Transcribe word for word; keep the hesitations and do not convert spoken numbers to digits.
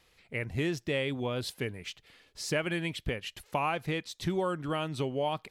and his day was finished. Seven innings pitched, five hits, two earned runs, a walk,